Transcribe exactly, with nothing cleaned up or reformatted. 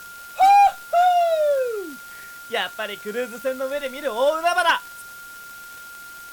やっぱりクルーズ船の上で見る大海原